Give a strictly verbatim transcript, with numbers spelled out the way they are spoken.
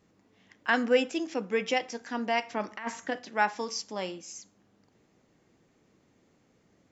I'm waiting for Bridgette to come back from Ascott Raffles Place